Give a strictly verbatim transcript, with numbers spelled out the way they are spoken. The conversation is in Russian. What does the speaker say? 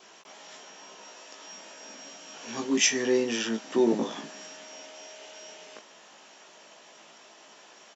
могучие рейнджеры турбо